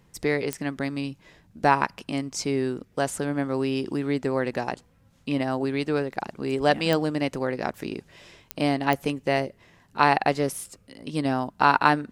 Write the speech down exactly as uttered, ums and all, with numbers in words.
Spirit is going to bring me back into, Leslie, remember, we, we read the Word of God. You know, we read the Word of God. We let yeah. me illuminate the Word of God for you. And I think that I, I just, you know, I, I'm